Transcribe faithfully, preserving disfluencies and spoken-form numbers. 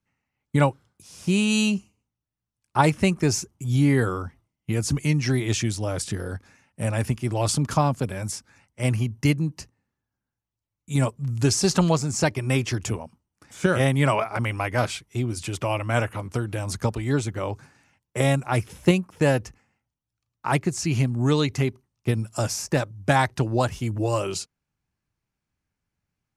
You know, he, I think this year, he had some injury issues last year, and I think he lost some confidence, and he didn't, you know, the system wasn't second nature to him. Sure. And, you know, I mean, my gosh, he was just automatic on third downs a couple of years ago. And I think that I could see him really taking a step back to what he was